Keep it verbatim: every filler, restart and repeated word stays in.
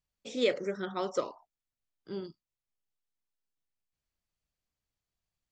梯也不是很好走。嗯。